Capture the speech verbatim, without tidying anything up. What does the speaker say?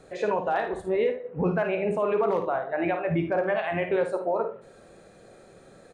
reaction होता है उसमें ये घुलता नहीं, इनसॉल्युबल होता है, यानी कि अपने बीकर में N A to S O four